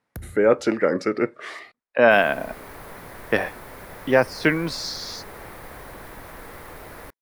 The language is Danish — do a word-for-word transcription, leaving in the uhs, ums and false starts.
fair tilgang til det. Uh, ja, jeg synes...